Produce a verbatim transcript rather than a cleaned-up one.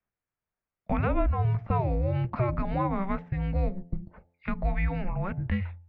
Olaba n'omusawo ow'omukaaga mu abo abasinga obukugu yagobye omulwadde.